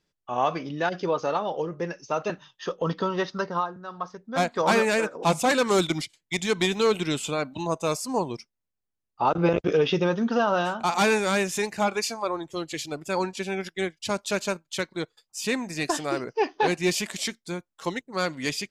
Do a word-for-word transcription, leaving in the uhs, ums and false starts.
Abi illaki basar ama onu ben zaten şu on iki on üç yaşındaki halinden bahsetmiyorum Hayır, ki onu hayır, hayır. e, o- Hatayla mı öldürmüş? Gidiyor birini öldürüyorsun abi. Bunun hatası mı olur? abi ben öyle şey demedim ki sana A- ya. Aynen, hayır. Senin kardeşin var on iki on üç yaşında. Bir tane on üç yaşında çocuk geliyor çat çat çat bıçaklıyor. Şey mi diyeceksin abi? Evet, yaşı küçüktü. Komik mi abi? Yaşı